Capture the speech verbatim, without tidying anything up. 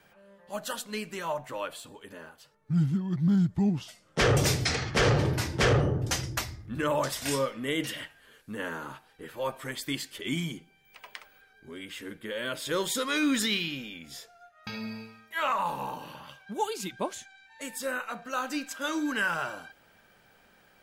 I just need the hard drive sorted out. Leave it with me, boss. Nice work, Ned. Now, if I press this key, we should get ourselves some Uzis. Ah! Oh, what is it, boss? It's a, a bloody toner.